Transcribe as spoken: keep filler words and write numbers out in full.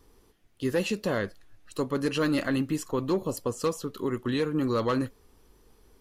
Китай считает, что поддержание олимпийского духа способствует урегулированию глобальных